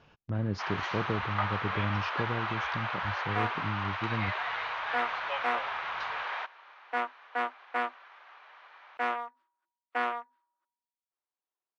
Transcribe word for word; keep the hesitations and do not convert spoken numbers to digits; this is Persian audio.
من استعفا دادم و به دانشگاه برگشتم که اثرات این موضوع رو مت...